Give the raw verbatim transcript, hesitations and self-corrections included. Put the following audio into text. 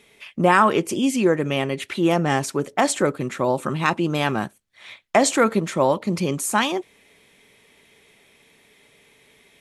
Now it's easier to manage P M S with Estro Control from Happy Mammoth. Estro Control contains science